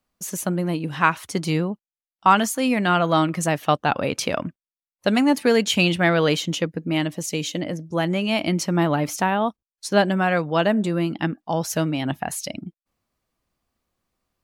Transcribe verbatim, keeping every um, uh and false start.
this is something that you have to do, honestly, you're not alone because I felt that way too. Something that's really changed my relationship with manifestation is blending it into my lifestyle so that no matter what I'm doing, I'm also manifesting.